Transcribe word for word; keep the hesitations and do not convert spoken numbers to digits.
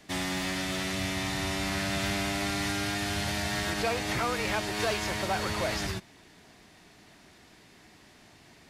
We don't currently have the data for that request.